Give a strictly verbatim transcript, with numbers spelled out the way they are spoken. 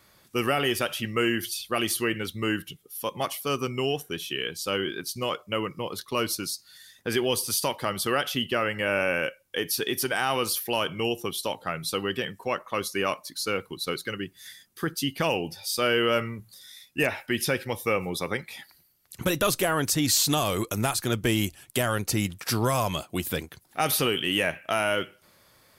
the rally has actually moved. Rally Sweden has moved f- much further north this year, so it's not no not as close as as it was to Stockholm. So we're actually going. Uh, it's it's an hour's flight north of Stockholm, so we're getting quite close to the Arctic Circle. So it's going to be pretty cold. So um, yeah, be taking my thermals, I think. But it does guarantee snow, and that's going to be guaranteed drama, we think. Absolutely, yeah. Uh,